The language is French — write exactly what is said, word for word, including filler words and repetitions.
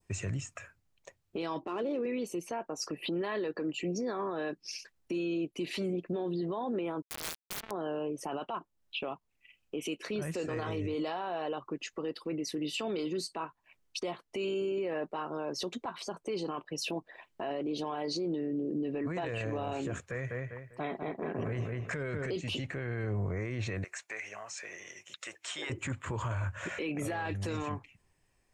spécialiste. Et en parler, oui, oui, c'est ça, parce qu'au final, comme tu le dis, hein, euh, t'es, t'es physiquement vivant, mais un euh, ça va pas, tu vois. Et c'est triste ouais, d'en arriver là, alors que tu pourrais trouver des solutions, mais juste par fierté, euh, par euh, surtout par fierté, j'ai l'impression, euh, les gens âgés ne, ne, ne veulent oui, pas, tu vois. Fierté. Ouais, ouais, ouais. Oui, oui. Que, que tu puis, dis que oui, j'ai l'expérience et qui, qui es-tu pour euh, exactement. Euh,